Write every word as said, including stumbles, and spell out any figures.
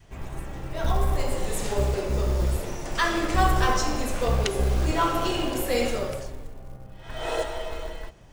We are all sent to this world for a purpose, and we can't achieve this purpose without Him who sent us.